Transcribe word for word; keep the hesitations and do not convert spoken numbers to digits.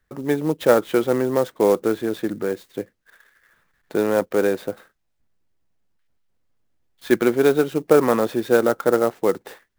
mis muchachos, a mis mascotas y a Silvestre. Entonces me da pereza. Si prefiere ser Superman, así sea la carga fuerte.